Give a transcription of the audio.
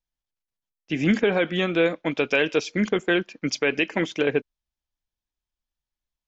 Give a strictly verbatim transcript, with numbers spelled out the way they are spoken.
Die Winkelhalbierende unterteilt das Winkelfeld in zwei deckungsgleiche